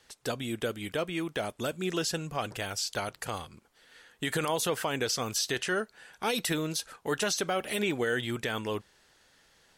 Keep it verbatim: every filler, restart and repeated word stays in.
w w w dot let me listen podcasts dot com. You can also find us on Stitcher, iTunes, or just about anywhere you download.